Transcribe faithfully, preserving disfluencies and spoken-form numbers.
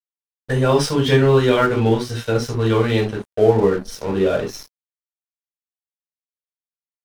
They also generally are the most defensively oriented forwards on the ice.